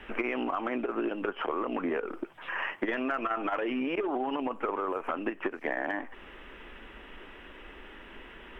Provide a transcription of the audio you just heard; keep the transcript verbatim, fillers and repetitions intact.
அமைந்தது என்று சொல்ல முடியாது. ஏன்னா நான் நிறைய ஊனமுற்றவர்களை சந்திச்சிருக்கேன்.